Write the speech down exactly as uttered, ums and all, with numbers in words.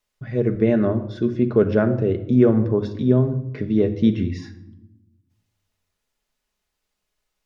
Herbeno sufiĉoĝante iom post iom kvietiĝis.